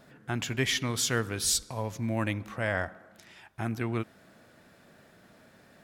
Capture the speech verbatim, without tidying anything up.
and traditional service of morning prayer. And there will